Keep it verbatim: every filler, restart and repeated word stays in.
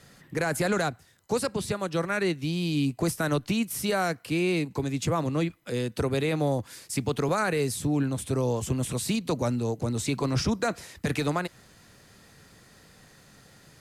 Grazie. Allora, cosa possiamo aggiornare di questa notizia che, come dicevamo, noi eh, troveremo, si può trovare sul nostro, sul nostro sito quando, quando si è conosciuta, perché domani